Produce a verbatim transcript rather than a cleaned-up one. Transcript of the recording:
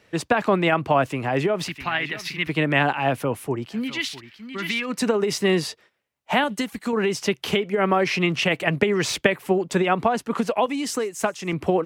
Just back on the umpire thing, Hayes. You obviously played a significant amount of A F L footy. Can you just reveal to the listeners how difficult it is to keep your emotion in check and be respectful to the umpires? Because obviously it's such an important